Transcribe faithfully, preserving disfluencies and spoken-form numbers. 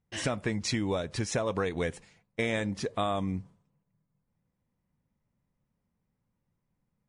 something to uh, to celebrate with. And um,